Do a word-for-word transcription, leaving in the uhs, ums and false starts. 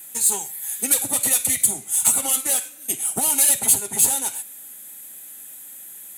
Nimekupa kila kitu. Akamwambia, wewe unaye bishana bishana.